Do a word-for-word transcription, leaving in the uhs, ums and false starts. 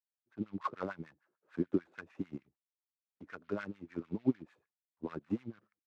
храме Святой Софии. И когда они вернулись, Владимир